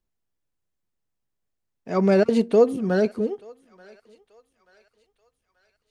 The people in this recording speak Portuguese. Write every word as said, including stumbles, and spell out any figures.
É o melhor de todos, melhor que um?